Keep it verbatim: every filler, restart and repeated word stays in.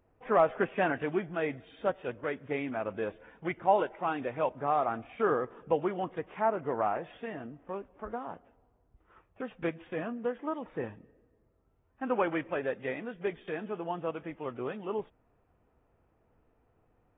Authorized Christianity, we've made such a great game out of this. We call it trying to help God, I'm sure, but we want to categorize sin for, for God. There's big sin, there's little sin. And the way we play that game is big sins are the ones other people are doing, little